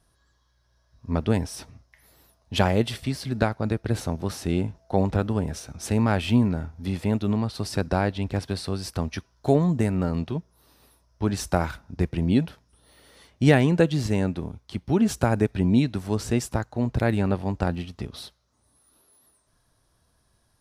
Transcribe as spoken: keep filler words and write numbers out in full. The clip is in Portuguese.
uma doença. Já é difícil lidar com a depressão, você contra a doença. Você imagina vivendo numa sociedade em que as pessoas estão te condenando por estar deprimido e ainda dizendo que por estar deprimido você está contrariando a vontade de Deus.